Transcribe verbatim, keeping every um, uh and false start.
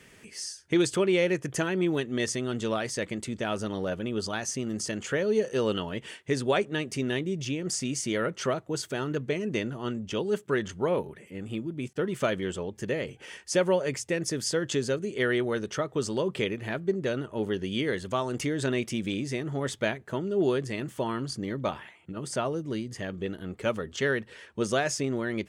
He was twenty-eight at the time he went missing on July second, two thousand eleven. He was last seen in Centralia, Illinois. His white nineteen ninety G M C Sierra truck was found abandoned on Joliffe Bridge Road, and he would be thirty-five years old today. Several extensive searches of the area where the truck was located have been done over the years. Volunteers on A T Vs and horseback combed the woods and farms nearby. No solid leads have been uncovered. Jared was last seen wearing a